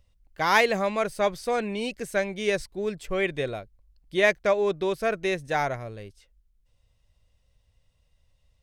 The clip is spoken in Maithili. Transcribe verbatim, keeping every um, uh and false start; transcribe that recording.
काल्हि हमर सबसँ नीक सङ्गी स्कूल छोड़ि देलक किएक तँ ओ दोसर देश जा रहल अछि।